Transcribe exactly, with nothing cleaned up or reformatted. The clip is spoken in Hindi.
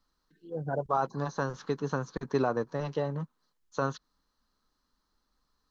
ये हर बात में संस्कृति संस्कृति ला देते हैं क्या इन्हें। संस्कृति